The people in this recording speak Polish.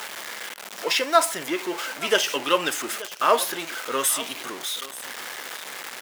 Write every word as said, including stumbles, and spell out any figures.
W osiemnastym wieku widać ogromny wpływ Austrii, Rosji i Prus.